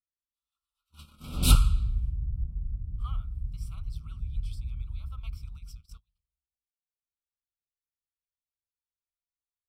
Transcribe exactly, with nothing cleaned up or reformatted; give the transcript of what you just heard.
Huh, this sand is really interesting. I mean, we have the Maxi Elixir, so...